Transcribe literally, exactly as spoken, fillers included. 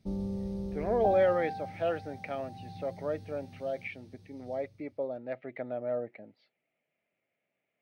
The rural areas of Harrison County saw greater interaction between white people and African Americans.